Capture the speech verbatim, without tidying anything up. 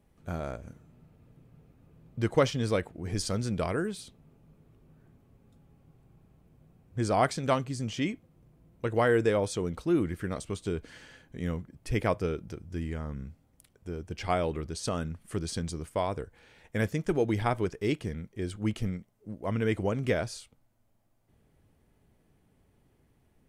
Uh, the question is like his sons and daughters? His oxen, donkeys, and sheep? Like, why are they also included if you're not supposed to, you know, take out the, the, the, um, the, the child or the son for the sins of the father? And I think that what we have with Achan is we can, I'm going to make one guess.